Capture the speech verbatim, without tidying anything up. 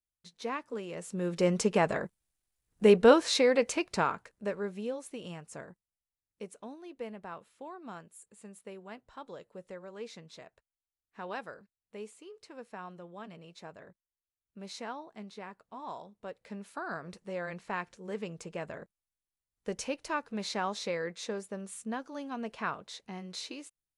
Jack Lias moved in together. They both shared a TikTok that reveals the answer. It's only been about four months since they went public with their relationship. However, they seem to have found the one in each other. Michelle and Jack all but confirmed they are in fact living together. The TikTok Michelle shared shows them snuggling on the couch, and she's